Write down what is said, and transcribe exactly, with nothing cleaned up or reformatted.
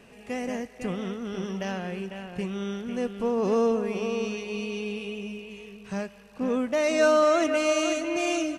കരത്തുണ്ടായി തിന്നു പോയി ഹക്കുടയോനെ നീ